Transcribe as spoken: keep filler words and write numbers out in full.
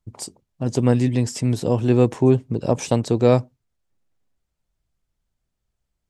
Also mein Lieblingsteam ist auch Liverpool, mit Abstand sogar.